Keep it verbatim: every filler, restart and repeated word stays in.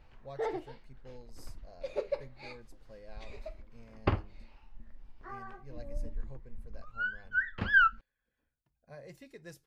watch different people's uh, big boards play out, and, and you know, like I said, you're hoping for that home run. Uh, I think at this